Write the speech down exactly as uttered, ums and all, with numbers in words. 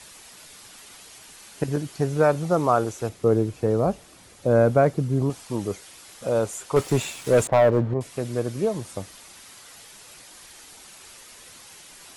Kedi, kedilerde de maalesef böyle bir şey var. Ee, belki duymuşsundur. Ee, Scottish vesaire cins kedileri biliyor musun?